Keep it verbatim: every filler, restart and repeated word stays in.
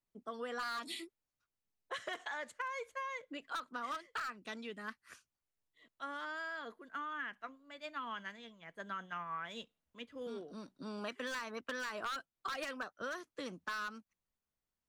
ตรงเวลา เออใช่ใช่นึกออกมาว่ามันต่างกันอยู่นะเออคุณอ้ออะต้องไม่ได้นอนนะอย่างเงี้ยจะนอนน้อยไม่ถูกอืมอืมอืมไม่เป็นไรไม่เป็นไรอ้ออ้อยังแบบเออตื่นตาม